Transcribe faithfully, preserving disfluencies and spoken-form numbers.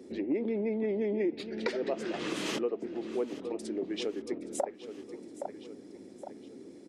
Never stop. A lot of people, when it comes to innovation, they think it's like, they think it's like,